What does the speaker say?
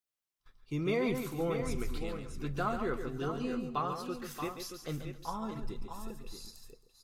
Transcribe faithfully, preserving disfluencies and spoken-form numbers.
He married Florence McKinley, the daughter of Lillian Bostwick Phipps and Ogden Phipps.